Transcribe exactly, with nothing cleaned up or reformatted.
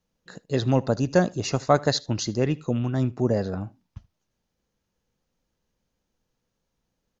És molt petita i això fa que es consideri com una impuresa.